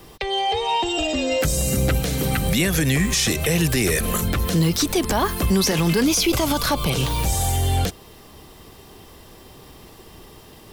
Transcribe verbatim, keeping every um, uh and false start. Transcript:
Bienvenue chez L D M. Ne quittez pas, nous allons donner suite à votre appel.